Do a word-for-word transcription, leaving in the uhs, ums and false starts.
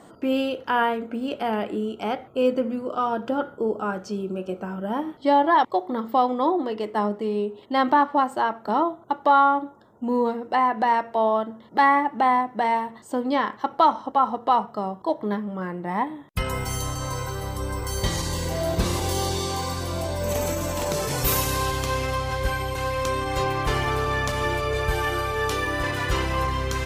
B I B L E at A W R dot org mấy cái tàu đó do ra cốc nạc phong nó mấy cái tàu thì làm ba WhatsApp có upon mùa ba ba pon ba ba ba số nhà hấp bỏ hấp bỏ hấp bỏ có cốc nàng màn đó